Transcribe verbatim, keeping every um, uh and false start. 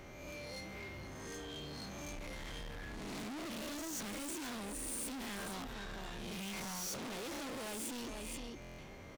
坐低之後先係一個誒，係一個位置。